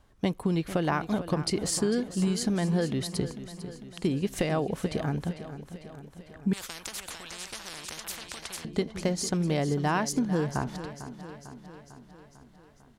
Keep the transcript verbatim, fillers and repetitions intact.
Man kunne ikke forlange at komme til at sidde, lige som man havde lyst til. Det er ikke fair over for de andre. Den plads, som Merle Larsen havde haft.